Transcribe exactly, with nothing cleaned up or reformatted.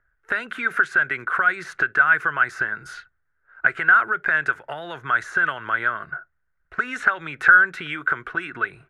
Thank you for sending Christ to die for my sins. I cannot repent of all of my sin on my own. Please help me turn to you completely